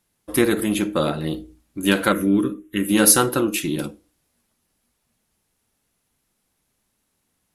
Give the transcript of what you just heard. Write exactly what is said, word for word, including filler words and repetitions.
Arterie principali: via Cavour e via Santa Lucia.